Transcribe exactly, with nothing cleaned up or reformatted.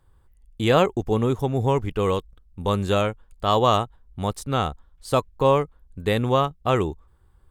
ইয়াৰ উপনৈসমূহৰ ভিতৰত বঞ্জাৰ, তাৱা, মচনা, শক্কৰ, দেনৱা আৰু